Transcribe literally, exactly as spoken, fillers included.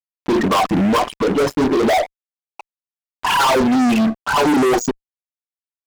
think about too much, but just thinking about how we, how we know